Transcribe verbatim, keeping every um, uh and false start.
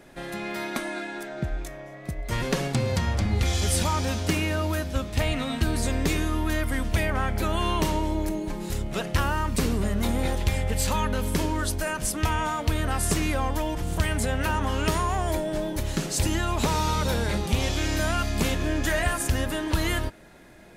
It's hard to deal with the pain of losing you everywhere I go, but I'm doing it. It's hard to force that smile when I see our old friends and I'm alone. Still harder getting up, getting dressed, living with